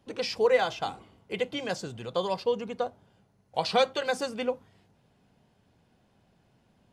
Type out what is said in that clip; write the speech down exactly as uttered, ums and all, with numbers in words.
থেকে সরে আসা, এটা কি মেসেজ দিল? তাদের অসহযোগিতা, অসহায়ত্বের মেসেজ দিল।